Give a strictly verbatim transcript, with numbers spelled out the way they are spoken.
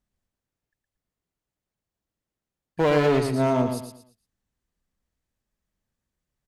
Pois não.